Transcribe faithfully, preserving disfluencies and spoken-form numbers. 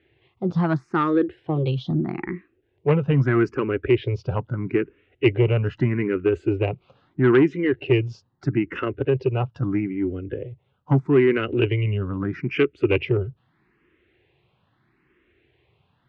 and to have a solid foundation there. One of the things I always tell my patients to help them get a good understanding of this is that you're raising your kids to be competent enough to leave you one day. Hopefully you're not living in your relationship so that you're